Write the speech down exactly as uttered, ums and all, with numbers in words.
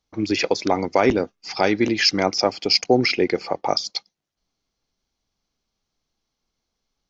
haben sich aus Langeweile freiwillig schmerzhafte Stromschläge verpasst.